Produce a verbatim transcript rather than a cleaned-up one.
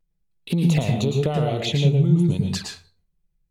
in tangent direction of movement.